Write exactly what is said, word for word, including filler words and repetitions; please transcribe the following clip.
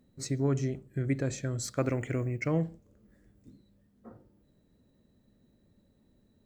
W Łodzi wita się z kadrą kierowniczą.